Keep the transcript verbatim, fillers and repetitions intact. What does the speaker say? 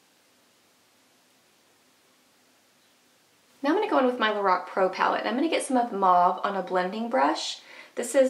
Now I'm going to go in with my Lorac Pro palette. I'm going to get some of Mauve on a blending brush. This is